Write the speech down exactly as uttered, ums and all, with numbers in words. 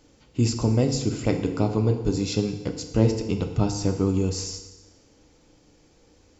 His comments reflect the government position expressed in the past several years.